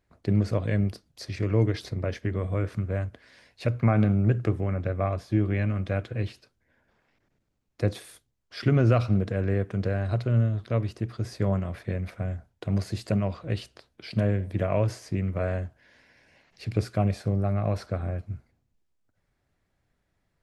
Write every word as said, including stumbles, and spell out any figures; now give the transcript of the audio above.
Dem muss auch eben psychologisch zum Beispiel geholfen werden. Ich hatte mal einen Mitbewohner, der war aus Syrien und der hatte echt, der hat f- schlimme Sachen miterlebt und der hatte, glaube ich, Depressionen auf jeden Fall. Da musste ich dann auch echt schnell wieder ausziehen, weil ich habe das gar nicht so lange ausgehalten.